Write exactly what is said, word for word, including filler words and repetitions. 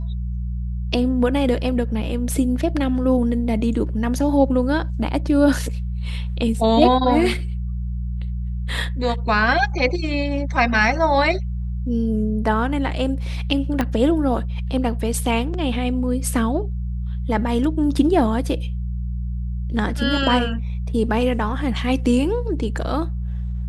Em bữa nay được em đợt này em xin phép năm luôn nên là đi được năm sáu hôm luôn á, đã chưa? Em stress quá. Ồ, được quá, thế thì thoải mái rồi. Ừm, đó nên là em em cũng đặt vé luôn rồi. Em đặt vé sáng ngày hai mươi sáu là bay lúc chín giờ á chị. Nó chín giờ bay Ừ, thì bay ra đó hàng hai tiếng thì cỡ